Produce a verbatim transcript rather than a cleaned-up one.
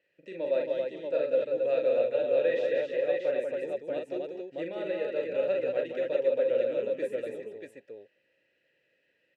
ಅಂತಿಮವಾಗಿ ಉತ್ತರದ ಭೂಭಾಗವಾದ ಲೊರೇಷಿಯಾಕ್ಕೆ ಅಪ್ಪಳಿಸಿತು ಮತ್ತು ಹಿಮಾಲಯದ ಬೃಹತ್ ಅಡಿಕೆ ಪರ್ವತಗಳನ್ನು ರೂಪಿಸಿತು.